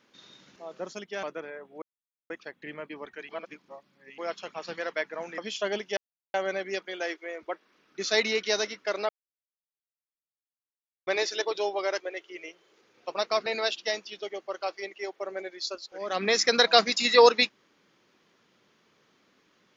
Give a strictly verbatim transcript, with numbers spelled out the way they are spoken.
दरअसल क्या मदर है वो एक फैक्ट्री में भी वर्कर ही था, कोई अच्छा खासा मेरा बैकग्राउंड, काफी स्ट्रगल किया मैंने भी अपनी लाइफ में, बट डिसाइड ये किया था कि करना मैंने, इसलिए कोई जॉब वगैरह मैंने की नहीं, तो अपना काफी इन्वेस्ट किया इन चीजों के ऊपर, काफी इनके ऊपर मैंने रिसर्च, और हमने इसके अंदर काफी चीजें और भी